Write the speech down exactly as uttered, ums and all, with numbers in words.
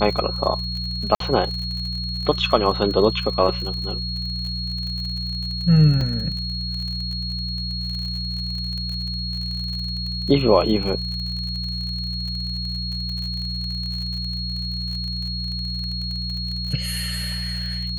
ないからさ、出せない。どっちかに忘れたらどっちかから出せなくなる。うーん。if は if。